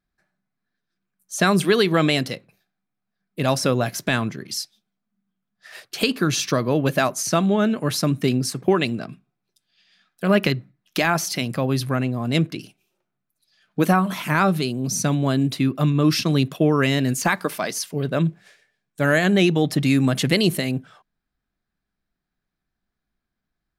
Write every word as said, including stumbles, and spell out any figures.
Sounds really romantic. It also lacks boundaries. Takers struggle without someone or something supporting them. They're like a gas tank always running on empty. Without having someone to emotionally pour in and sacrifice for them, they're unable to do much of anything.